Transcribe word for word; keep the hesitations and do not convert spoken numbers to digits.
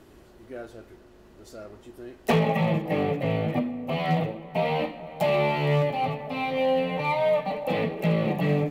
You guys have to decide what you think.